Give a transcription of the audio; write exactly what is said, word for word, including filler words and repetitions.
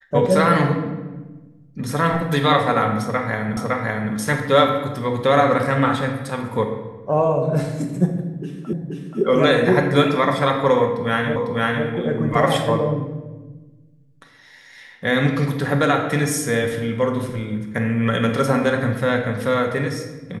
هو فكان بصراحة أنا ما- بصراحة ما كنتش بعرف ألعب بصراحة يعني بصراحة يعني بس أنا كنت بلعب كنت كنت بلعب رخامة عشان كنت صاحب الكورة. اه والله لحد يعني دلوقتي ما بعرفش ألعب كورة برضه يعني برضه يعني ما كنت بعرفش بلعب حلو خالص. قوي. يعني ممكن كنت بحب ألعب تنس، آه، في ال- برضه في ال... كان المدرسة عندنا كان فيها كان فيها تنس.